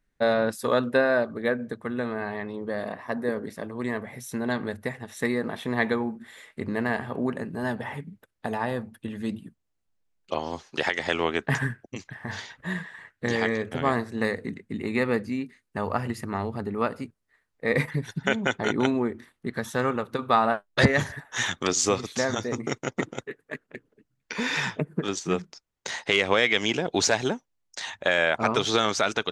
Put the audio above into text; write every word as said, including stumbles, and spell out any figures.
آآ السؤال ده بجد كل ما يعني ب حد بيسأله لي أنا باحس إن أنا مرتاح نفسيًا عشان هاجاوب إن أنا هاقول إن أنا باحب ألعاب الفيديو. اه، دي حاجة حلوة جدا. دي حاجة آآ حلوة طبعًا جدا. ال ال الإجابة دي لو أهلي سمعوها دلوقتي آآ هيقوموا يكسروا اللابتوب عليّا ومش بالظبط. لعب تاني. بالظبط. هي هواية جميلة وسهلة. آه، حتى آه، خصوصا لما سألتك